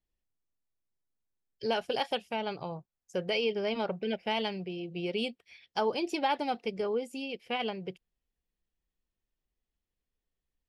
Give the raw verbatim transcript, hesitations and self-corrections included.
لا، في الاخر فعلا اه تصدقي ده زي ما ربنا فعلا بي بيريد. او انتي بعد ما بتتجوزي فعلا